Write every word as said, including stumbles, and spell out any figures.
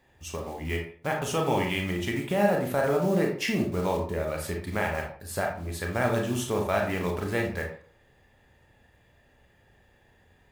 sua moglie, ma sua moglie invece dichiara di fare l'amore cinque volte alla settimana. Sa, mi sembrava giusto farglielo presente.